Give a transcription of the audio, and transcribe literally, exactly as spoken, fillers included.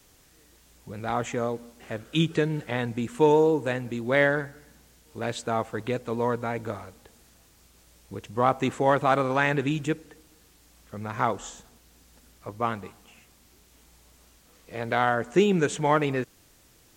When thou shalt have eaten and be full, then beware, lest thou forget the Lord thy God, which brought thee forth out of the land of Egypt from the house of bondage. And our theme this morning is